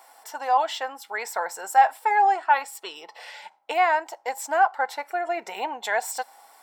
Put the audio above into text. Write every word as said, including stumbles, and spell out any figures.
to the ocean's resources at fairly high speed, and it's not particularly dangerous to